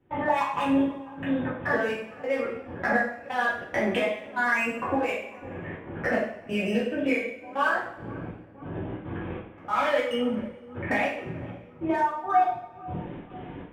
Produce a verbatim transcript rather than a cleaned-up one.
So you better hurry up and get signed quick, because you lose your spot. Sorry. Okay? No, wait.